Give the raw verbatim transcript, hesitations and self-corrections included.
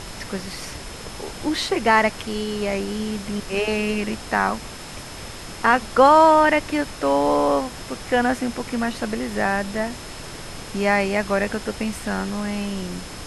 as coisas, o chegar aqui, aí, dinheiro e tal. Agora que eu tô ficando assim um pouquinho mais estabilizada. E aí agora que eu tô pensando em